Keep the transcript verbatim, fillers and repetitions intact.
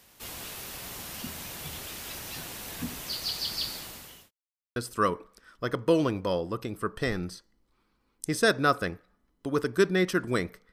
His throat, like a bowling ball looking for pins. He said nothing, but with a good-natured wink,